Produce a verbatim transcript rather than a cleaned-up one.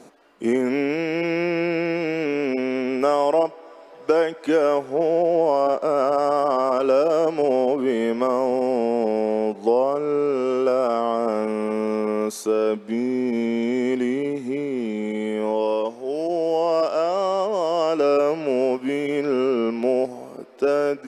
إن ربك هو أعلم بمن ضل عن سبيله وهو أعلم بالمهتدين.